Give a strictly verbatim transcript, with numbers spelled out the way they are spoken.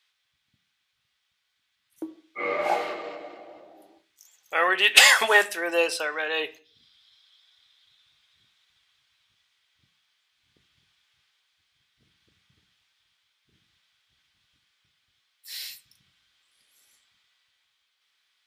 I already went through this already.